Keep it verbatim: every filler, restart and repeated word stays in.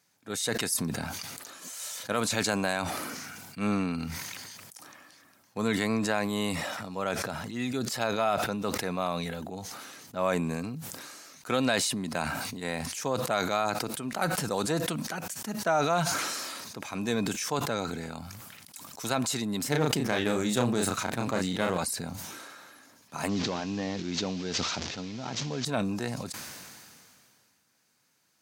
시작했습니다. 여러분 잘 잤나요? 음, 오늘 굉장히 뭐랄까 일교차가 변덕대망이라고 나와 있는 그런 날씨입니다. 예, 추웠다가 또 좀 따뜻했다. 어제 좀 따뜻했다가 또 밤 되면 또 추웠다가 그래요. 구삼칠이 님 새벽길 달려 의정부에서 가평까지 일하러 왔어요. 많이도 왔네. 의정부에서 가평이면 아주 멀진 않는데 어제